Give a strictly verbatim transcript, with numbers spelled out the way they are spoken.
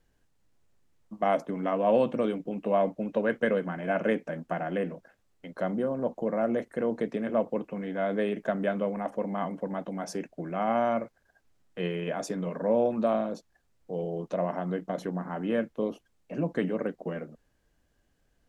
vas de un lado a otro, de un punto A a un punto B, pero de manera recta, en paralelo. En cambio, en los corrales creo que tienes la oportunidad de ir cambiando a una forma, a un formato más circular, eh, haciendo rondas o trabajando en espacios más abiertos. Es lo que yo recuerdo.